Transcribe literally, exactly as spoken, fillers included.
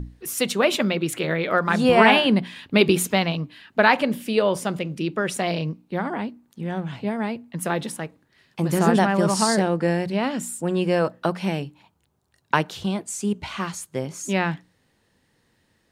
situation may be scary or my yeah. brain may be spinning, but I can feel something deeper saying, you're all right. You're all right. You're all right. And so I just like And doesn't that feel so good? Yes. When you go, okay, I can't see past this. Yeah.